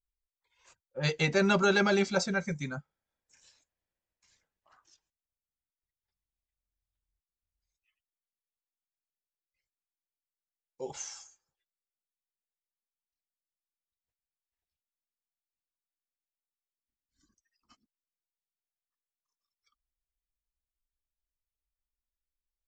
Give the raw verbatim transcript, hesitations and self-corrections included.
Eh, eterno problema de la inflación argentina. Uf.